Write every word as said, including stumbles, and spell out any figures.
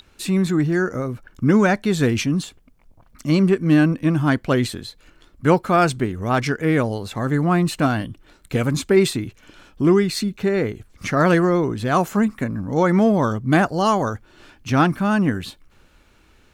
It seems we hear of new accusations aimed at men in high places. Bill Cosby, Roger Ailes, Harvey Weinstein, Kevin Spacey, Louis C K, Charlie Rose, Al Franken, Roy Moore, Matt Lauer, John Conyers.